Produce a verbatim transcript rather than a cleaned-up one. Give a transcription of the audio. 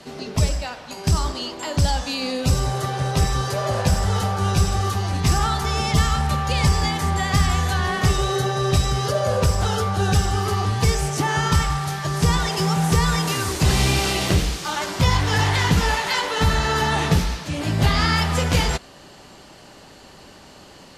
We break up, you call me, I love you. We called it our forgiveness night, but this time I'm telling you, I'm telling you, we are never, ever, ever getting back together.